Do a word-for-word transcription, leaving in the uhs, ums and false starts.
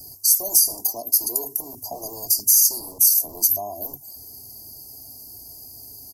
Swenson collected open pollinated seeds from his vine